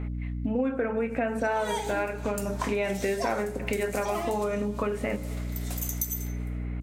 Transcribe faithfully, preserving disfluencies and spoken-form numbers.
muy, pero muy cansada de estar con los clientes, ¿sabes? Porque yo trabajo en un call center.